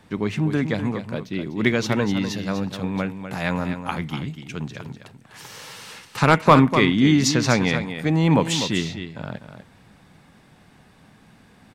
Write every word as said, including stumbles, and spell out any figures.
그리고 힘들게 하는 것까지 우리가 사는 이 세상은 정말 다양한 악이 존재합니다. 타락과 함께 이 세상에 끊임없이